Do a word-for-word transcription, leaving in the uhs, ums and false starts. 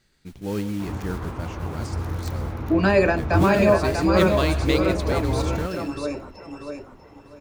employee if you're a professional wrestler. So una de gran tamaño, it might make its way to Australia.